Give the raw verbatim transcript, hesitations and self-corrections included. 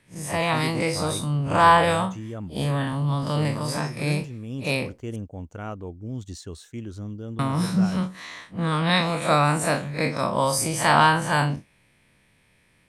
Obviamente eso es un raro y bueno, un montón de cosas que eh, por ter encontrado alguns de seus filhos andando na no, cidade. no, no hay mucho avance al respecto, o si se avanzan